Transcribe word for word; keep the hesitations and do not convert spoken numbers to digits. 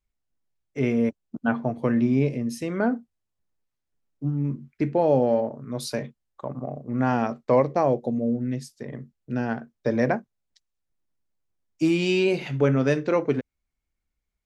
eh, una ajonjolí encima, un tipo, no sé, como una torta o como un, este, una telera. Y bueno, dentro, pues